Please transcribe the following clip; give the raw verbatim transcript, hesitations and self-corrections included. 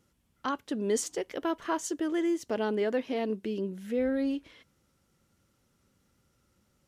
optimistic about possibilities, but on the other hand, being very